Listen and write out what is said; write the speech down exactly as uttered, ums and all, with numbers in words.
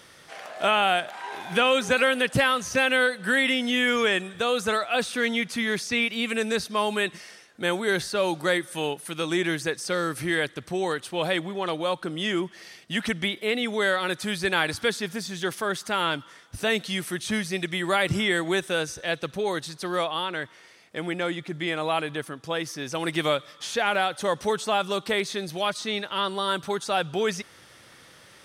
Uh, those that are in the town center greeting you, and those that are ushering you to your seat, even in this moment, man, we are so grateful for the leaders that serve here at the porch. Well, hey, we want to welcome you. You could be anywhere on a Tuesday night, especially if this is your first time. Thank you for choosing to be right here with us at the porch. It's a real honor. And we know you could be in a lot of different places. I want to give a shout out to our Porch Live locations, watching online, Porch Live Boise.